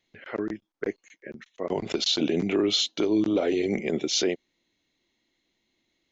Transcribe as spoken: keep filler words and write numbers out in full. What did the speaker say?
He hurried back and found the cylinders still lying in the same